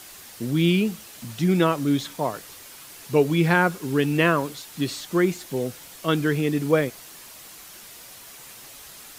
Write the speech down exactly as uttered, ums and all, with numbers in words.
We do not lose heart, but we have renounced disgraceful, underhanded way.